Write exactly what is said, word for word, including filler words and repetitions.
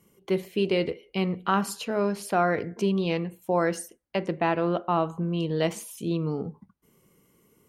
defeated an Austro-Sardinian force at the Battle of Millesimo.